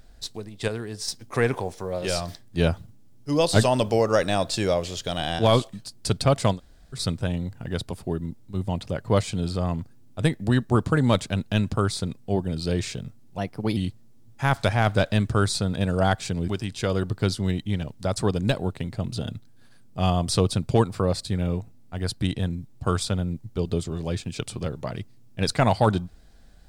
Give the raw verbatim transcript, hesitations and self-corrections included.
with each other is critical for us. Yeah. Yeah. Who else is I, on the board right now, too? I was just going to ask. Well, to touch on the person thing, I guess before we move on to that question is, um, I think we, we're pretty much an in-person organization. Like we, we have to have that in-person interaction with, with each other because we, you know, that's where the networking comes in. Um, so it's important for us to, you know, I guess be in person and build those relationships with everybody. And it's kind of hard to